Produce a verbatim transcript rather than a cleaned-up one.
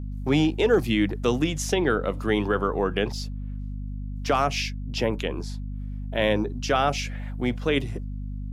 We interviewed the lead singer of Green River Ordinance, Josh Jenkins. And Josh, we played